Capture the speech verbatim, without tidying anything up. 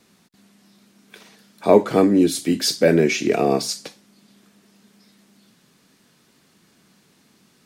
"How come you speak Spanish?" he asked.